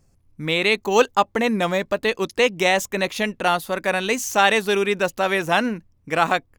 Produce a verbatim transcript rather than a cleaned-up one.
ਮੇਰੇ ਕੋਲ ਆਪਣੇ ਨਵੇਂ ਪਤੇ ਉੱਤੇ ਗੈਸ ਕੁਨੈਕਸ਼ਨ ਟ੍ਰਾਂਸਫਰ ਕਰਨ ਲਈ ਸਾਰੇ ਜ਼ਰੂਰੀ ਦਸਤਾਵੇਜ਼ ਹਨ ਗ੍ਰਾਹਕ